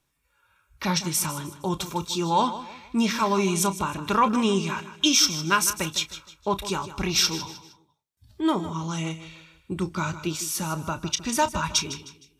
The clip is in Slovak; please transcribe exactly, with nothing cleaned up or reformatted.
Každé sa len odfotilo, nechalo jej zo pár drobných a išlo naspäť, odkiaľ prišlo. No ale dukáty sa babičke zapáčili.